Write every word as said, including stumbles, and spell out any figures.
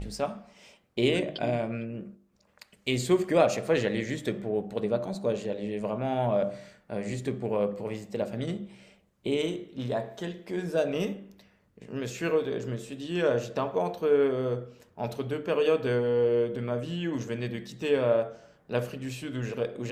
tout ça. Et, euh, et sauf que à chaque fois, j'allais juste pour, pour des vacances, quoi. J'allais vraiment euh, euh, juste pour, euh, pour visiter la famille. Et il y a quelques années, je me suis, re- je me suis dit, euh, j'étais un peu entre, euh, entre deux périodes euh, de ma vie où je venais de quitter euh, l'Afrique du Sud, où je, où